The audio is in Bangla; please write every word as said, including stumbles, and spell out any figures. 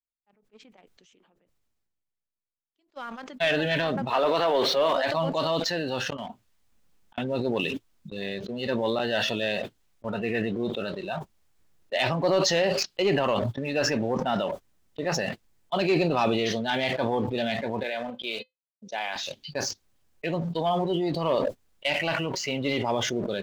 আরো বেশি দায়িত্বশীল হবে। কিন্তু আমাদের এটা তুমি একটা ভালো কথা বলছো। এখন কথা হচ্ছে যে শোনো, আমি তোমাকে বলি যে তুমি যেটা বললা যে আসলে ভোটাধিকার যে গুরুত্বটা দিলা, এখন কথা হচ্ছে এই যে ধরো তুমি যদি আজকে ভোট না দাও, ঠিক আছে, অনেকে কিন্তু ভাবে যে এরকম আমি একটা ভোট দিলাম, একটা ভোটের এমন কি যায় আসে, ঠিক আছে, এরকম তোমার মতো যদি ধরো এক লাখ লোক সেম জিনিস ভাবা শুরু করে